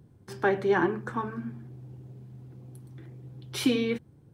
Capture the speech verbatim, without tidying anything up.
bei dir ankommen, tief